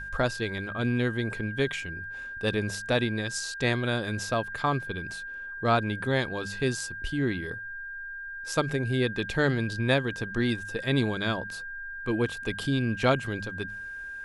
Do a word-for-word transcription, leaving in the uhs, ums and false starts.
pressing and unnerving conviction that in steadiness, stamina, and self-confidence, Rodney Grant was his superior, something he had determined never to breathe to anyone else, but which the keen judgment of the